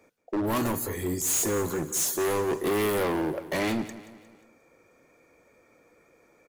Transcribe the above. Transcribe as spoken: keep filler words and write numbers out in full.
one of his servants fell ill and